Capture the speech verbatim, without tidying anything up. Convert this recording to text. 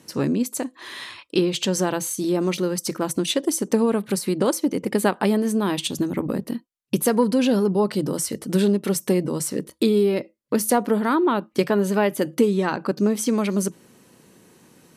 своє місце, і що зараз є можливості класно вчитися, ти говорив про свій досвід, і ти казав, а я не знаю, що з ним робити. І це був дуже глибокий досвід, дуже непростий досвід. І ось ця програма, яка називається «Ти як?», от ми всі можемо